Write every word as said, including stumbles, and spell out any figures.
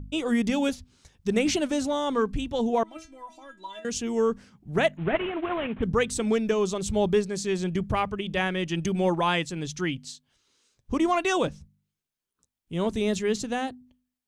or you deal with the Nation of Islam, or people who are much more hardliners, who are re ready and willing to break some windows on small businesses and do property damage and do more riots in the streets. Who do you want to deal with? You know what the answer is to that?